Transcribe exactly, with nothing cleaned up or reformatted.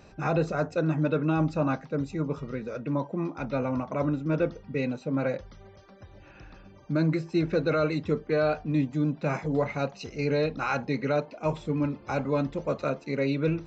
نحن ساعات سنح مدبنا مسانا كتمسيو بخبري زعدمكم عدالونا قرابن زمدب بين سمرة منغستي فدرال إثيوبيا نجون تحوحات سعيرة نعدقرات أخصمون عدوان تقطات إيريبل